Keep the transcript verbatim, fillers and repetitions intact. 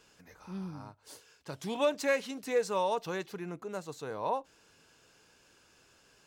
내가. 음. 자, 두 번째 힌트에서 저의 추리는 끝났었어요.